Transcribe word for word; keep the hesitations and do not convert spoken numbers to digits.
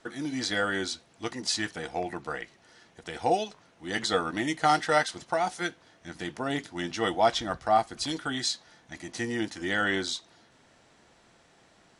into these areas looking to see if they hold or break. If they hold, we exit our remaining contracts with profit, and if they break, we enjoy watching our profits increase and continue into the areas